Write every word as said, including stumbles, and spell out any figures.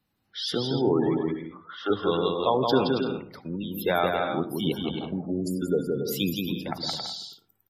申维是和高正同一家国际航空公司的信用驾驶。